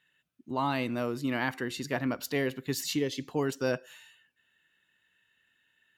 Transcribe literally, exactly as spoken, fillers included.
line those, you know, after she's got him upstairs, because she does, she pours the